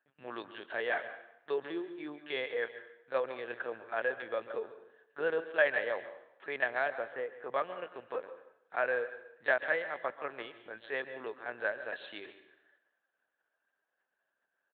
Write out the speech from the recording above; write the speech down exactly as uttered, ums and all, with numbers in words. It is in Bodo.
मुलुग जुथाइया डब्लिउ इउ के एफ गावनि रोखोम आरो बिबांखौ गोरोबलायनायाव फैनाङा जासे गोबां रोखोमफोर आरो जाथाय आफादफोरनि मोनसे मुलुग हानजा जासियो।